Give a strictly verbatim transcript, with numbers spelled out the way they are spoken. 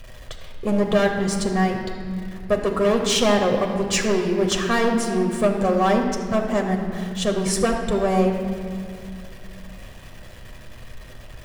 in the darkness tonight, but the great shadow of the tree which hides you from the light of heaven shall be swept away.